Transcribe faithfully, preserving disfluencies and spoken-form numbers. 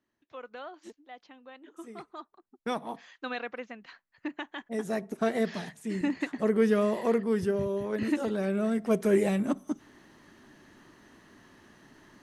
Por dos, la changua no, Sí. No, no me representa. exacto, epa, sí. Orgullo, orgullo venezolano, ecuatoriano.